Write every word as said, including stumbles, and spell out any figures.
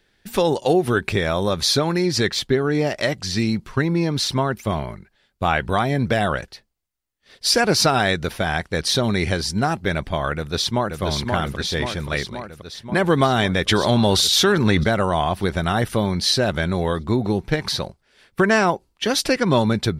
Full overkill of Sony's Xperia X Z premium smartphone by Brian Barrett. Set aside the fact that Sony has not been a part of the smartphone the smart, conversation the smart, lately. The smart, Never mind that you're almost certainly better off with an iPhone seven or Google Pixel. For now, just take a moment to